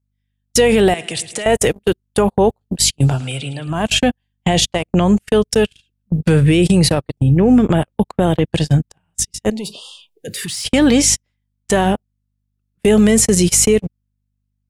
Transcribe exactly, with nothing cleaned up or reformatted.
Tegelijkertijd heb je toch ook, misschien wat meer in de marge, hashtag non-filter, beweging zou ik het niet noemen, maar ook wel representaties. Dus het verschil is dat veel mensen zich zeer